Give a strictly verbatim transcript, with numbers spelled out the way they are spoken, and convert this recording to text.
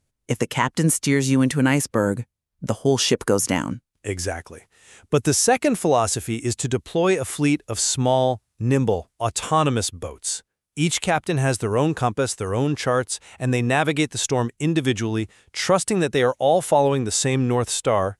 If the captain steers you into an iceberg, the whole ship goes down. Exactly. But the second philosophy is to deploy a fleet of small, nimble, autonomous boats. Each captain has their own compass, their own charts, and they navigate the storm individually, trusting that they are all following the same North Star,